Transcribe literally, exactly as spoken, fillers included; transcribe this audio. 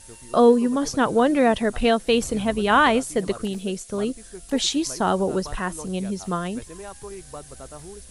"Oh, you must not wonder at her pale face and heavy eyes," said the queen hastily, for she saw what was passing in his mind.